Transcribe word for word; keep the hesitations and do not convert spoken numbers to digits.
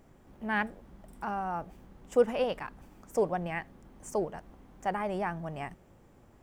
นัดชุดพระเอกอะสูตรวันนี้สูตรอะจะได้หรือยังวันนี้